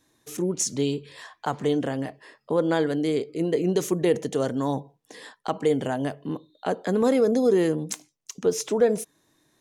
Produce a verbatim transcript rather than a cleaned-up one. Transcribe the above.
Fruits டே அப்படின்றாங்க. ஒரு நாள் வந்து இந்த இந்த ஃபுட் எடுத்துகிட்டு வரணும் அப்படின்றாங்க. அந்த மாதிரி வந்து ஒரு இப்போ ஸ்டூடெண்ட்ஸ்